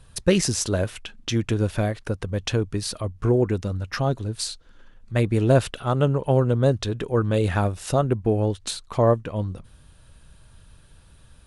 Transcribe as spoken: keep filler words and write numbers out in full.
Spaces left, due to the fact that the metopes are broader than the triglyphs, may be left unornamented or may have thunderbolts carved on them.